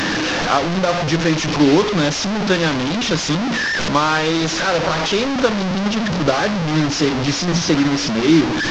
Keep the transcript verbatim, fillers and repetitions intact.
um dá de frente pro outro, né, simultaneamente, assim, mas, cara, pra quem também tem dificuldade de se, de se inserir nesse meio,